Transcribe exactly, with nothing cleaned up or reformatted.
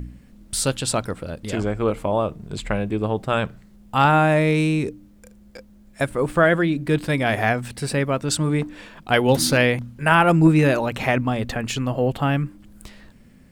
Such a sucker for that. Yeah. That's exactly what Fallout is trying to do the whole time. I, for every good thing I have to say about this movie, I will say not a movie that like had my attention the whole time.